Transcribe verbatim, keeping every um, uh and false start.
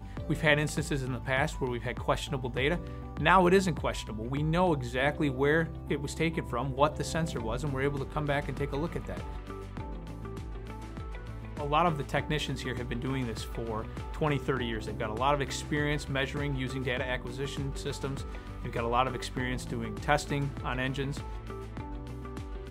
We've had instances in the past where we've had questionable data. Now it isn't questionable. We know exactly where it was taken from, what the sensor was, and we're able to come back and take a look at that. A lot of the technicians here have been doing this for twenty, thirty years. They've got a lot of experience measuring using data acquisition systems. They've got a lot of experience doing testing on engines.